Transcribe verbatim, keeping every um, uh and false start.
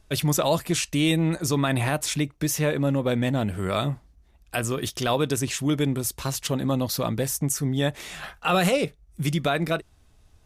Ich muss auch gestehen, so mein Herz schlägt bisher immer nur bei Männern höher. Also ich glaube, dass ich schwul bin, das passt schon immer noch so am besten zu mir. Aber hey, wie die beiden gerade